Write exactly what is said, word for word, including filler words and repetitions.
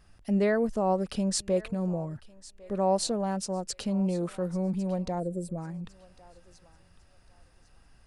And therewithal the king spake no more, but all Sir Launcelot's kin knew for whom he went out of his mind.